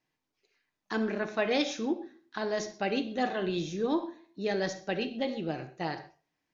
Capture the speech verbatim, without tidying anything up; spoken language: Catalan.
Em refereixo a l'esperit de religió i a l'esperit de llibertat.